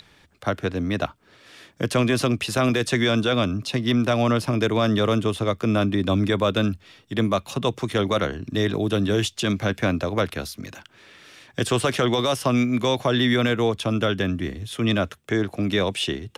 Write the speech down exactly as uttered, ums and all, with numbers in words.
발표됩니다. 정진석 비상대책위원장은 책임 당원을 상대로 한 여론조사가 끝난 뒤 넘겨받은 이른바 컷오프 결과를 내일 오전 열 시쯤 발표한다고 밝혔습니다. 조사 결과가 선거관리위원회로 전달된 뒤 순위나 득표율 공개 없이